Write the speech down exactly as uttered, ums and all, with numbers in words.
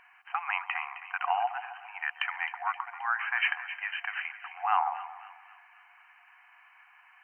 Some maintained that all that is needed to make work more efficient is to feed them well.